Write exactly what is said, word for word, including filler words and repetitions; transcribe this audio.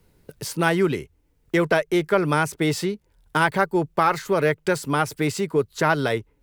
स्नायुले एउटा एकल मांसपेसी, आँखाको पार्श्व रेक्टस मांसपेसीको चाललाई